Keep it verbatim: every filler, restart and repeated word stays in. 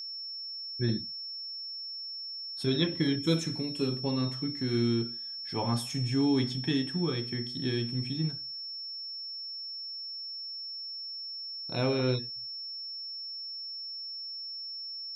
Mais ça veut dire que toi, tu comptes prendre un truc, euh, genre un studio équipé et tout, avec, euh, qui- avec une cuisine? Ah ouais, ouais.